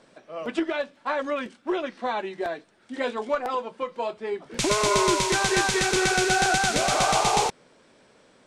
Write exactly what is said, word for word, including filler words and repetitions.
Oh. But you guys, I am really, really proud of you guys. You guys are one hell of a football team.